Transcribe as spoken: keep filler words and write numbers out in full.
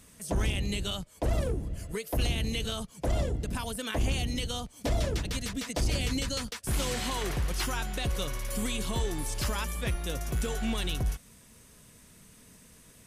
It's rare, nigga. Woo! Ric Flair, nigga. Woo! The power's in my hair, nigga. Woo! I get to beat the chair, nigga. Soho, a Tribeca, three hoes, trifecta, dope money.